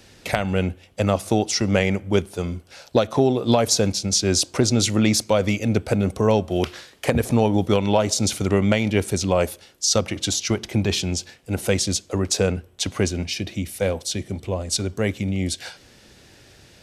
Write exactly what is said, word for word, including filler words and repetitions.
Cameron, and our thoughts remain with them. Like all life sentences, prisoners released by the Independent Parole Board, Kenneth Noye will be on licence for the remainder of his life, subject to strict conditions, and faces a return to prison should he fail to comply. So the breaking news